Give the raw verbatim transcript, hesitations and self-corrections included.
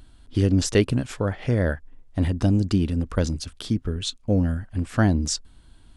He had mistaken it for a hare, and had done the deed in the presence of keepers, owner, and friends.